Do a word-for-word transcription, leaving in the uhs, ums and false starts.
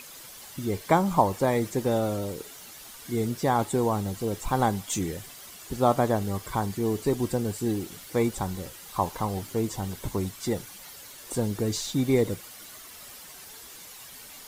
也刚好在这个连假追完了这个贪婪诀，不知道大家有没有看，就这部真的是非常的好看，我非常的推荐整个系列的